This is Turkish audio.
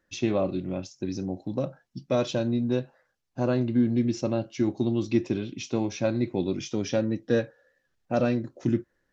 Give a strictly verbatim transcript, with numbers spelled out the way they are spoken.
bir şey vardı üniversitede bizim okulda. İlkbahar şenliğinde herhangi bir ünlü bir sanatçıyı okulumuz getirir. İşte o şenlik olur. İşte o şenlikte herhangi kulüp